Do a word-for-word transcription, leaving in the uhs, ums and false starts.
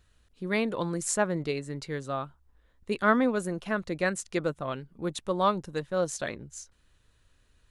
He reigned only seven days in Tirzah. The army was encamped against Gibbethon, which belonged to the Philistines.